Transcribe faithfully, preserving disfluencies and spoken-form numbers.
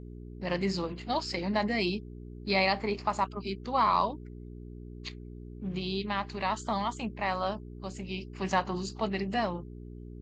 Era dezoito, não sei, uma idade aí. E aí ela teria que passar pro ritual de maturação, assim, pra ela conseguir usar todos os poderes dela.